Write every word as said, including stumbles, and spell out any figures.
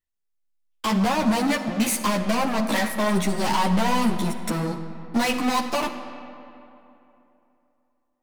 Ada banyak bis ada, mau travel juga ada gitu. Naik motor